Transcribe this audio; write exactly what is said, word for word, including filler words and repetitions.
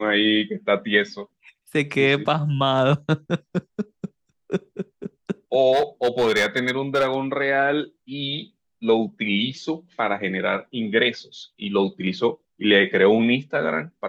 ahí que está tieso. Se Sí, quede sí. pasmado. O, o podría tener un dragón real y lo utilizo para generar ingresos. Y lo utilizo y le creo un Instagram para